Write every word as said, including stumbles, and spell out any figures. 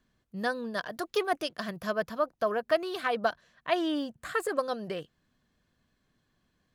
ꯅꯪꯅ ꯑꯗꯨꯛꯀꯤ ꯃꯇꯤꯛ ꯍꯟꯊꯕ ꯊꯕꯛ ꯇꯧꯔꯛꯀꯅꯤ ꯍꯥꯏꯕ ꯑꯩ ꯊꯥꯖꯕ ꯉꯝꯗꯦ꯫